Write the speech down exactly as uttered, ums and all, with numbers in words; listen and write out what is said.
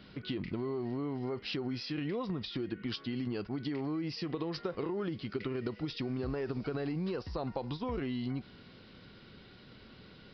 Вы, вы вообще, вы серьезно все это пишете или нет? Вы, вы, потому что ролики, которые, допустим, у меня на этом канале не сам по обзору и не...